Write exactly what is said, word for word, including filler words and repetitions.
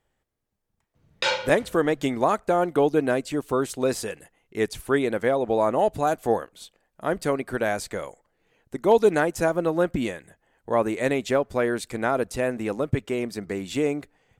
Thanks for making Locked On Golden Knights your first listen. It's free and available on all platforms. I'm Tony Cardasco. The Golden Knights have an Olympian. While the N H L players cannot attend the Olympic Games in Beijing,